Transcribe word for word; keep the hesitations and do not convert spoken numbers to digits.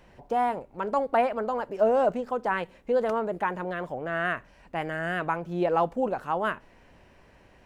แจ้งมันต้องเป๊ะมันต้องอะไรเออพี่เข้าใจพี่เข้าใจว่ามันเป็นการทำงานของนาแต่นาบางทีเราพูดกับเขาอะ